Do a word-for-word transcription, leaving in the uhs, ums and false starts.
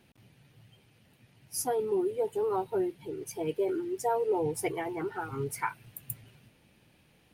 細妹約左我去坪輋嘅五洲路食晏飲下午茶